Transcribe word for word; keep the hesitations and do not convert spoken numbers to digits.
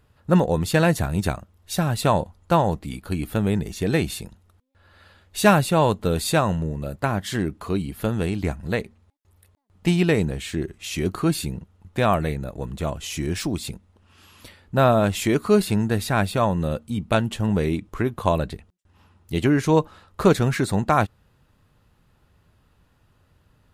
那么我们先来讲一讲下校到底可以分为哪些类型。下校的项目呢，大致可以分为两类。第一类呢是学科型，第二类呢我们叫学术型。那学科型的下校呢，一般称为 pre-college， 也就是说课程是从大